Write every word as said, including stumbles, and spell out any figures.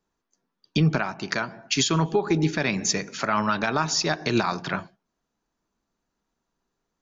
In pratica, ci sono poche differenze fra una galassia e l'altra.